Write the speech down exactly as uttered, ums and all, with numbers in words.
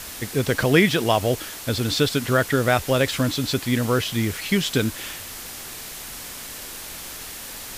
At the collegiate level, as an assistant director of athletics, for instance, at the University of Houston,